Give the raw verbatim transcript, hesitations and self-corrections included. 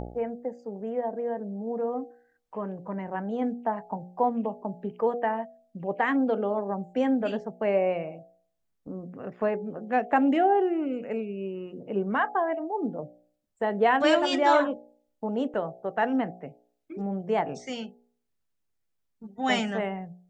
gente subida arriba del muro con, con herramientas, con combos, con picotas, botándolo, rompiéndolo. Eso fue, fue cambió el, el, el mapa del mundo. O sea, ya fue había cambiado un hito. Un hito totalmente mundial. Sí. Bueno. Entonces,